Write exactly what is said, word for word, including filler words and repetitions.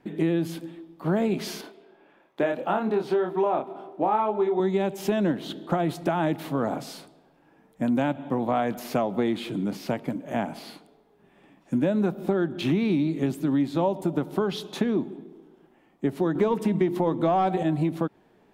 is grace, that undeserved love. While we were yet sinners, Christ died for us. And that provides salvation, the second S. And then the third G is the result of the first two. If we're guilty before God and he forgives,